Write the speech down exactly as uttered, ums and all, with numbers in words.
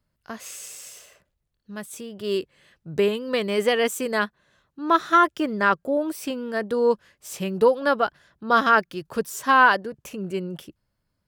ꯑꯁ, ꯃꯁꯤꯒꯤ bank manager ꯑꯁꯤꯅ ꯃꯍꯥꯛꯀꯤ ꯅꯥꯀꯣꯡꯁꯤꯡ ꯑꯗꯨ ꯁꯦꯡꯗꯣꯛꯅꯕ ꯃꯍꯥꯛꯀꯤ ꯈꯨꯠꯁꯥ ꯑꯗꯨ ꯊꯤꯡꯖꯤꯟꯈꯤ꯫